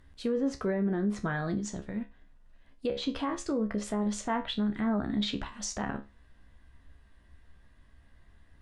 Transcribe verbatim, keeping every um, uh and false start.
She was as grim and unsmiling as ever, yet she cast a look of satisfaction on Alan as she passed out.